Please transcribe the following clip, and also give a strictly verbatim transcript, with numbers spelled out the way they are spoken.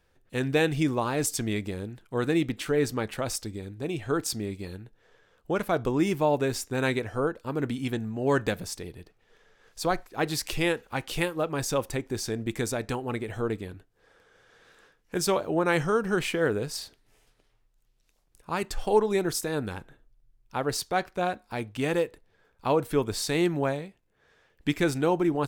and then he lies to me again, or then he betrays my trust again, then he hurts me again. What if I believe all this, then I get hurt? I'm going to be even more devastated. So I, I just can't, I can't let myself take this in because I don't want to get hurt again. And so when I heard her share this, I totally understand that. I respect that. I get it. I would feel the same way because nobody wants